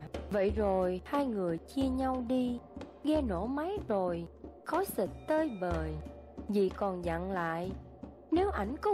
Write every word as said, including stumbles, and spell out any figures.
Vậy rồi hai người chia nhau đi. Ghe nổ máy rồi, khói xịt tơi bời. Dì còn dặn lại, nếu ảnh có